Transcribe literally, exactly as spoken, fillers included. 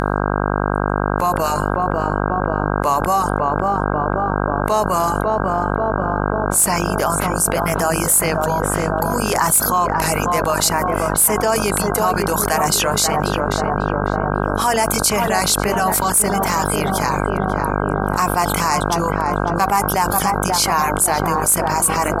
بابا بابا بابا بابا بابا بابا بابا بابا سعید آن روز به ندای سوم گویی از خواب پریده باشد صدای بیتاب دخترش را شنید. حالت چهرش بلافاصله تغییر کرد. اول تعجب و بعد لبخندی شرم زده و سپس حرکت